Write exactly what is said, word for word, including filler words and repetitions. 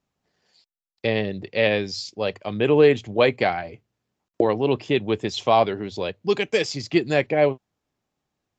And as like a middle-aged white guy or a little kid with his father who's like, look at this, he's getting that guy with